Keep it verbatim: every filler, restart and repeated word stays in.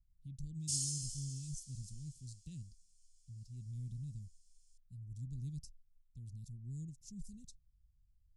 He'd told me the year before last that his wife was dead, and that he had married another. And would you believe it? There is not a word of truth in it.